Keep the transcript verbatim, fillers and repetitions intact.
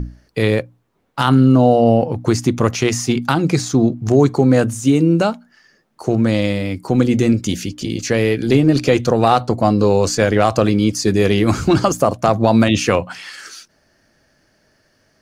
eh, hanno questi processi anche su voi come azienda, come, come li identifichi? Cioè l'Enel che hai trovato quando sei arrivato all'inizio ed eri una startup one man show,